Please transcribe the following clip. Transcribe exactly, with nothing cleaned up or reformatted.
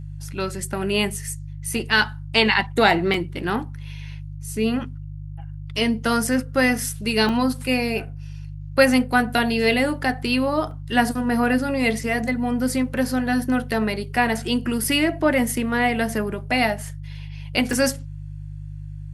los estadounidenses, sí, ah, en actualmente, ¿no? Sí, entonces, pues digamos que, pues en cuanto a nivel educativo, las mejores universidades del mundo siempre son las norteamericanas, inclusive por encima de las europeas. Entonces,